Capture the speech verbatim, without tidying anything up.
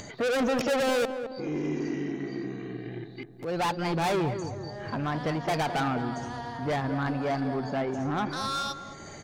कोई बात नहीं भाई, हनुमान चालीसा गाता हूँ अभी। जय हनुमान ज्ञान गुण साई। हाँ